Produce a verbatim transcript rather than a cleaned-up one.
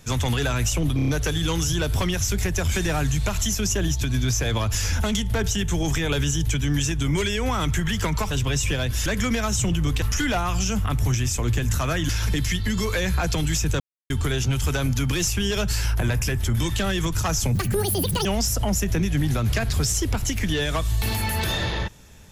Vous entendrez la réaction de Nathalie Lanzi, la première secrétaire fédérale du Parti socialiste des Deux-Sèvres. Un guide papier pour ouvrir la visite du musée de Mauléon à un public encore Bressuiret. L'agglomération du Bocal plus large, un projet sur lequel travaille. Et puis Hugo Hay, attendu cet après-midi au collège Notre-Dame de Bressuire. L'athlète Boquin évoquera son parcours et ses expériences en cette année deux mille vingt-quatre si particulière.